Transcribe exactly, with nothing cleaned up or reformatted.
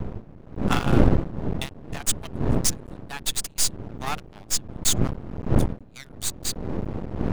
Uh, and that's one of the things that not just he's a lot of balls have been strong through the years. So